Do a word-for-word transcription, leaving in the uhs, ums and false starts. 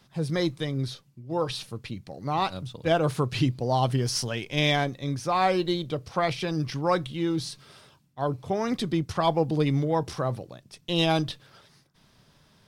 has made things worse for people, not Absolutely. better for people, obviously. And anxiety, depression, drug use are going to be probably more prevalent. And